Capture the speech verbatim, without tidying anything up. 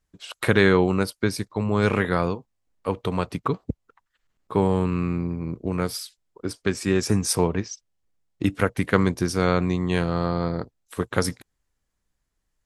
creó una especie como de regado automático con unas especie de sensores y prácticamente esa niña fue casi